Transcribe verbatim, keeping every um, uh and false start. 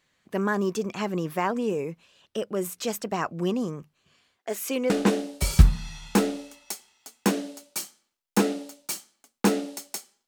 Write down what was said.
The money didn't have any value. It was just about winning. As soon as...